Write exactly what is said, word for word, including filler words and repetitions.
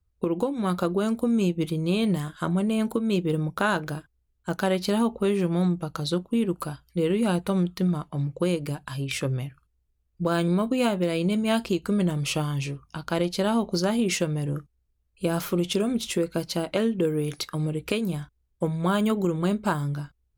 kuruga omu mwaka gw'enkumi ibiri n'ena hamwe n'enkumi ibiri mukaaga akarekeraho kwejuma omu mpaka z'okwiruka reero yata omutima omu kwega ah'ishomero. Bwanyuma obu yabaire aine emyaka ikumi na mushanju akarekeraho kuza ah'ishomero yafurukira omu kicweka kya Eldoret omuri Kenya omu mwanya ogurimu empanga